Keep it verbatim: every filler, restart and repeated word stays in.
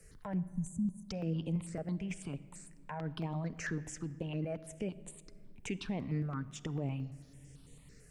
On Christmas Day in seventy-six, our gallant troops with bayonets fixed to Trenton marched away.